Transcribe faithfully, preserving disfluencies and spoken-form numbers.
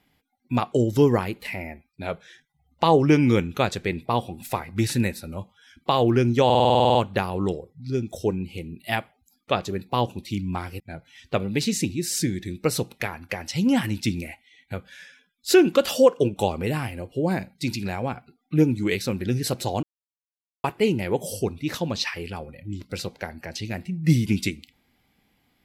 มา override แทนนะครับเป้าเรื่องเงินก็อาจจะเป็นเป้าของฝ่าย business อ่ะเนาะเป้าเรื่องยอดดาวน์โหลดเรื่องคนเห็นแอปก็อาจจะเป็นเป้าของทีม market นะครับแต่มันไม่ใช่สิ่งที่สื่อถึงประสบการณ์การใช้งานจริงๆไงครับซึ่งก็โทษองค์กรไม่ได้นะเพราะว่าจริงๆแล้วอะเรื่อง ยู เอ็กซ์ มันเป็นเรื่องที่ซับซ้อนวัดได้ยังไงว่าคนที่เข้ามาใช้เราเนี่ยมีประสบการณ์การใช้งานที่ดีจริง